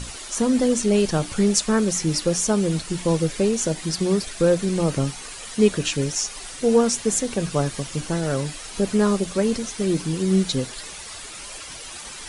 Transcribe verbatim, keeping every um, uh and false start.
Some days later Prince Rameses was summoned before the face of his most worthy mother, Nikotris, who was the second wife of the pharaoh, but now the greatest lady in Egypt.